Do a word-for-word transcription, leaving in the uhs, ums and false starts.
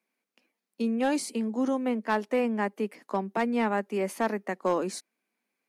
Inoiz ingurumen kalteengatik konpainia bati ezarritako isurketak berriro ere ezarri dituzte.